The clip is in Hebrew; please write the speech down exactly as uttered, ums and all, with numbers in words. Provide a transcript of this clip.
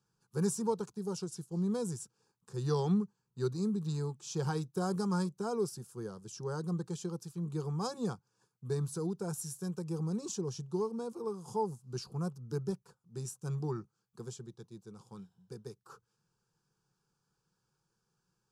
ונסיבות הכתיבה של ספרו מימזיס. כיום יודעים בדיוק שהייתה גם הייתה לו ספרייה, ושהוא היה גם בקשר רציף עם גרמניה, באמצעות האסיסטנט הגרמני שלו, שהתגורר מעבר לרחוב, בשכונת בבק באיסטנבול. מקווה שביטאתי את זה נכון, בבק.